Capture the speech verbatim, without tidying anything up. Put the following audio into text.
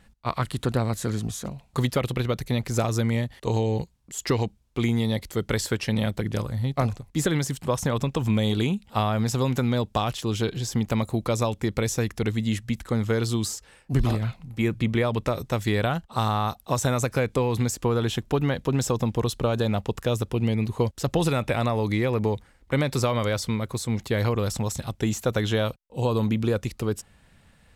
a aký to dáva celý zmysel. Vytvára to pre teba také nejaké zázemie toho, z čoho plíne nejaké tvoje presvedčenie a tak ďalej. Hej, písali sme si vlastne o tomto v maili a mne sa veľmi ten mail páčil, že, že si mi tam ako ukázal tie presahy, ktoré vidíš Bitcoin versus Biblia, a, Biblia alebo tá, tá viera a vlastne na základe toho sme si povedali, že poďme, poďme sa o tom porozprávať aj na podcast a poďme jednoducho sa pozrieť na tie analogie, lebo pre mňa je to zaujímavé, ja som, ako som ti aj hovoril, ja som vlastne ateista, takže ja ohľadom Biblia týchto vecí